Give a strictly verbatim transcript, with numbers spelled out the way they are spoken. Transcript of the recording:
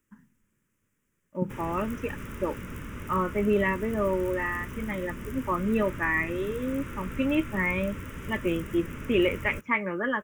Ồ, có lắm chị ạ. Kiểu, ờ, tại vì là bây giờ là trên này là cũng có nhiều cái phòng fitness này, là cái cái tỷ lệ cạnh tranh nó rất là